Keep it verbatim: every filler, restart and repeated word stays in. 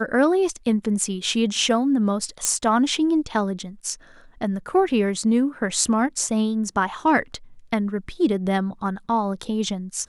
her earliest infancy she had shown the most astonishing intelligence, and the courtiers knew her smart sayings by heart and repeated them on all occasions.